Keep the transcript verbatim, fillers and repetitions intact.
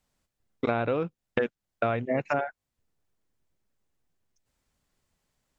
Claro, eh, la vaina esa,